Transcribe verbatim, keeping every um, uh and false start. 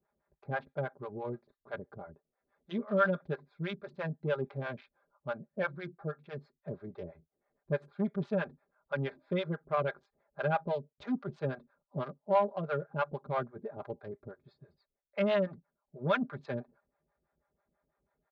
Cashback Rewards credit card. You earn up to three percent daily cash on every purchase every day. That's three percent on your favorite products at Apple, two percent on all other Apple Card with Apple Pay purchases, and one percent